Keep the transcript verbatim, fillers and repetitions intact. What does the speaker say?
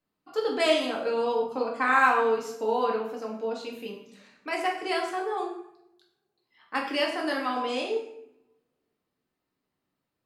Tudo bem eu eu colocar ou expor ou fazer um post, enfim, mas a criança não. A criança normalmente